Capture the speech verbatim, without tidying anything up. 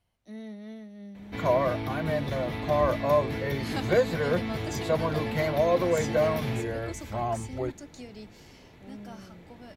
Car. I'm in the car of a visitor, someone who came all the way down here from with